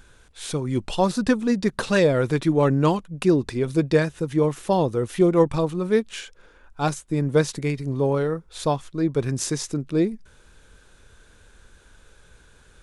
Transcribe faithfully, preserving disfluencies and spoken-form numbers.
So you positively declare that you are not guilty of the death of your father, Fyodor Pavlovitch? Asked the investigating lawyer, softly but insistently.